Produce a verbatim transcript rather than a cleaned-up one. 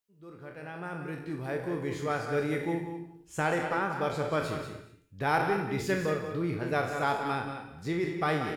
दुर्घटनामा मृत्यु भएको विश्वास गरिएको साढे पाँच वर्षपछि डार्विन डिसेम्बर दुई हजार सातमा जीवित पाइए।